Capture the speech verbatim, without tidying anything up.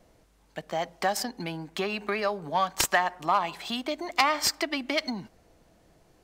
But that doesn't mean Gabriel wants that life. He didn't ask to be bitten.